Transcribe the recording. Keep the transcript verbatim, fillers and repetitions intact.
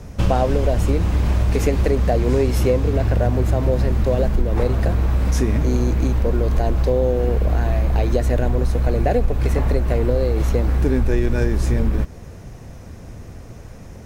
Pablo, Brasil, que es el treinta y uno de diciembre, una carrera muy famosa en toda Latinoamérica. Sí. Y, y por lo tanto ahí ya cerramos nuestro calendario porque es el treinta y uno de diciembre. treinta y uno de diciembre.